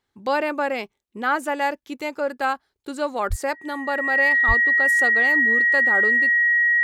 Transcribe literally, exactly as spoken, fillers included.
बरें बरें ना जाल्यार कितें करता तुजो वॉट्सॅप नंबर मरे हांव तुका सगळें म्हूर्त धाडून दि